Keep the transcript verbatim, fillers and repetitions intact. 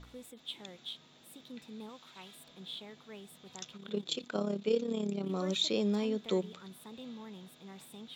inclusive church, seeking to know Christ and share grace with our community. Включи колыбельные для малышей на YouTube. On Sunday mornings in our sanctuary.